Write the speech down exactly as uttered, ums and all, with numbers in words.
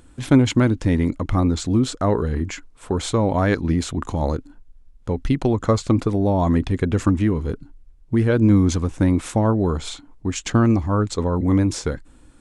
I finished meditating upon this loose outrage, for so I at least would call it, though people accustomed to the law may take a different view of it. We had news of a thing far worse, which turned the hearts of our women sick.